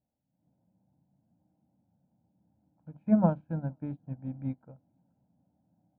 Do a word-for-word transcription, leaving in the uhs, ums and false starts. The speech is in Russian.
включи машина песню бибика